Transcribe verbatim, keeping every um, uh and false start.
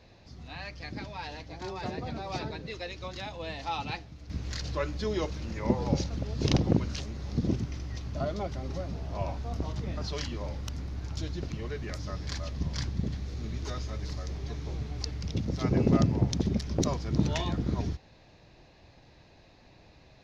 来，徛较歪，来徛较歪，来徛较歪，馆长甲你讲一下话，哈，来。泉州有品油吼，我们总统。大嘛赶快。哦。啊，所以吼，这只品油咧掠三点万吼，因为你知影三点万足多，三点万吼，造成海洋靠。